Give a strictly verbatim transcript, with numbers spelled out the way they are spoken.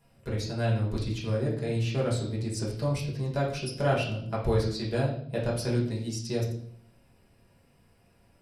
профессионального пути человека и еще раз убедиться в том, что это не так уж и страшно, а поиск себя — это абсолютно естественно.